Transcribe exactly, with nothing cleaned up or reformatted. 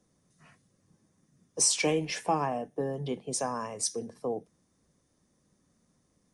A strange fire burned in his eyes when Thorpe